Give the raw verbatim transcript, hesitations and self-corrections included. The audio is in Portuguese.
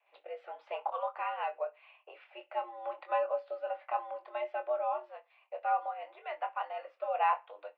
de pressão sem colocar água. E fica muito mais gostoso, ela fica muito mais saborosa. Eu tava morrendo de medo da panela estourar tudo aqui.